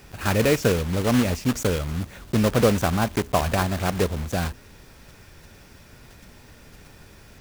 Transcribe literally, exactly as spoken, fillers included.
หารายได้เสริมแล้วก็มีอาชีพเสริมคุณนพดลสามารถติดต่อได้นะครับเดี๋ยวผมจะ